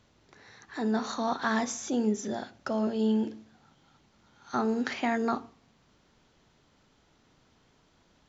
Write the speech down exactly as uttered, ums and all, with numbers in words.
and how are things going on here now?